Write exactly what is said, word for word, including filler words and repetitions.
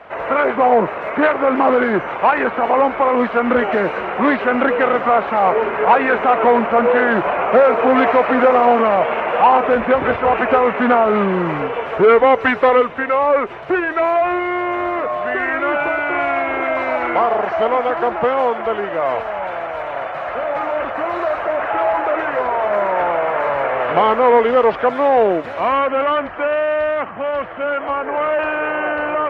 tres dos, pierde el Madrid. Ahí está, balón para Luis Enrique. Luis Enrique retrasa. Ahí está Constantí. El público pide la hora. Atención que se va a pitar el final. Se va a pitar el final. ¡Final! ¡Final! Barcelona campeón de Liga. Manolo Oliveros, Camp Nou. Adelante, José Manuel.